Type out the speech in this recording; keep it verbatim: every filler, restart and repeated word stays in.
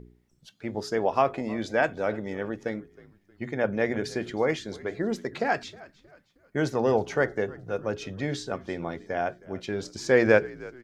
So people say, well, how can you use that, Doug? I mean, everything, you can have negative situations, but here's the catch. Here's the little trick that, that lets you do something like that, which is to say that